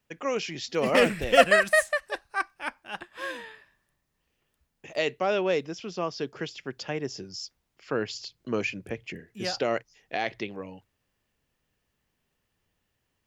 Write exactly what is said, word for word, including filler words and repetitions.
the grocery store, aren't they? And by the way, this was also Christopher Titus's first motion picture, his yeah. star acting role.